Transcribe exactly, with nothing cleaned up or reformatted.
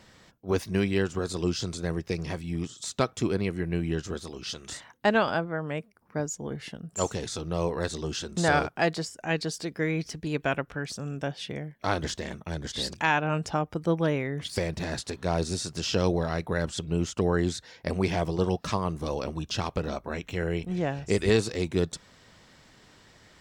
with New Year's resolutions and everything, have you stuck to any of your New Year's resolutions? I don't ever make resolutions. Okay, so no resolutions. No, so I just I just agree to be a better person this year. I understand. I understand. Just add on top of the layers. Fantastic. Guys, this is the show where I grab some news stories and we have a little convo and we chop it up, right, Carrie? Yes. It is a good